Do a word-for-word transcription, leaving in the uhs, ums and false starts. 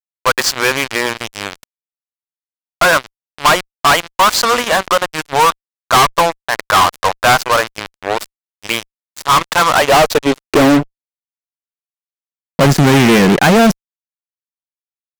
but it's very rarely used. Um, my I personally am gonna use more gato and gato. That's what I use mostly. Sometimes I also use kyun, but it's very rarely. I also